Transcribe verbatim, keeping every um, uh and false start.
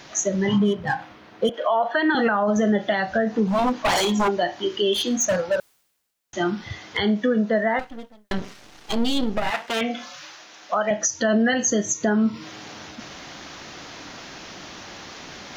X M L data. It often allows an attacker to view files on the application server system and to interact with any backend or external system